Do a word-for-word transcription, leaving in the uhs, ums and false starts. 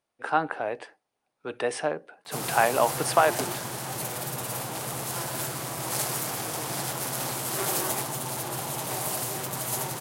Krankheit wird deshalb zum Teil auch bezweifelt.